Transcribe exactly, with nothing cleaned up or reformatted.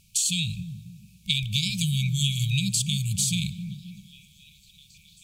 C. A gathering where you have not started C.